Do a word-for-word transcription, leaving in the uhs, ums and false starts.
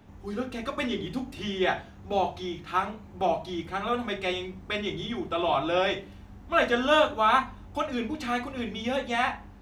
อุ้ยแล้วแกก็เป็นอย่างนี้ทุกทีอ่ะบอกกี่ครั้งบอกกี่ครั้งแล้วทำไมแกยังเป็นอย่างนี้อยู่ตลอดเลยเมื่อไหร่จะเลิกวะคนอื่นผู้ชายคนอื่นมีเยอะแยะ